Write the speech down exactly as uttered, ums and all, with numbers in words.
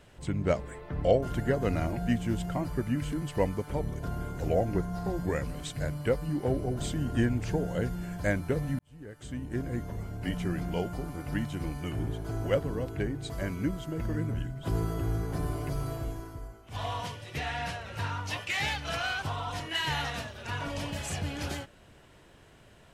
Valley. All Together Now features contributions from the public, along with programmers at W O O C in Troy and W G X C in Acre, featuring local and regional news, weather updates, and newsmaker interviews. All together now. Together now.